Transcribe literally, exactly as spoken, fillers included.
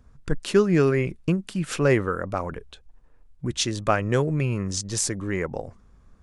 peculiarly inky flavor about it, which is by no means disagreeable.